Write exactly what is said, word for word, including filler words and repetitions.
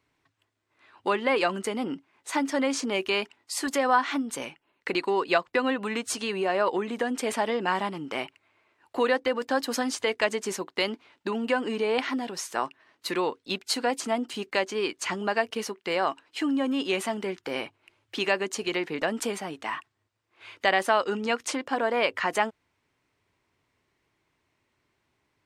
원래 영제는 산천의 신에게 수제와 한제, 그리고 역병을 물리치기 위하여 올리던 제사를 말하는데 고려 때부터 조선시대까지 지속된 농경의례의 하나로서 주로 입추가 지난 뒤까지 장마가 계속되어 흉년이 예상될 때 비가 그치기를 빌던 제사이다. 따라서 음력 칠, 팔월에 가장